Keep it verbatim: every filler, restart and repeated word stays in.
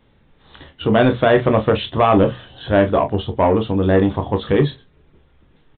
Romeinen vijf vanaf vers twaalf schrijft de apostel Paulus onder leiding van Gods geest.